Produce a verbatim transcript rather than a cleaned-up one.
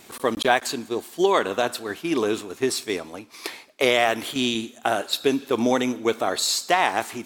from Jacksonville, Florida. That's where he lives with his family. And he uh, spent the morning with our staff. He